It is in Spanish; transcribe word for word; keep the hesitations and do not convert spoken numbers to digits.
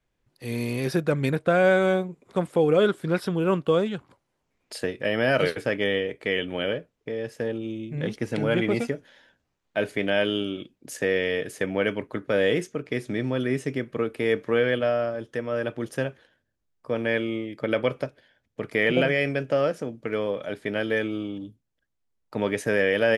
Eh, ese también está confabulado y al final se murieron todos ellos. Sí, a mí me da Es, risa que, que el nueve, que es el, ¿Mm? el que se ¿El muere al viejo ese? inicio, al final se, se muere por culpa de Ace, porque Ace mismo le dice que, prue- que pruebe la- el tema de la pulsera con el, con la puerta, porque él Claro. había inventado eso, pero al final él como que se devela